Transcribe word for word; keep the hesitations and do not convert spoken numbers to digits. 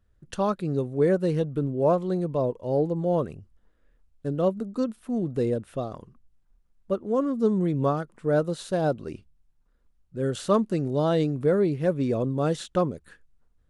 talking of where they had been waddling about all the morning, and of the good food they had found. But one of them remarked rather sadly, "There's something lying very heavy on my stomach."